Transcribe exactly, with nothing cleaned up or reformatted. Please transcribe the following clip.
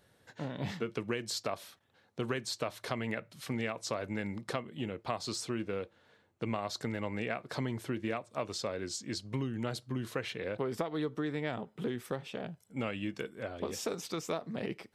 mm. the, the red stuff, the red stuff coming at from the outside, and then come, you know, passes through the. the mask, and then on the out, coming through the out, other side is, is blue, nice blue fresh air. Well, is that what you're breathing out? Blue fresh air? No, you. Uh, what yeah. sense does that make?